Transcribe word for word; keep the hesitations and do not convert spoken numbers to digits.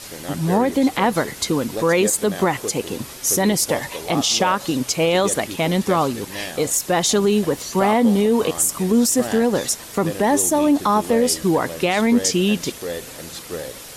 more than ever to embrace the breathtaking, sinister, and shocking tales that can enthrall you, especially with brand new exclusive thrillers from best-selling authors who are guaranteed to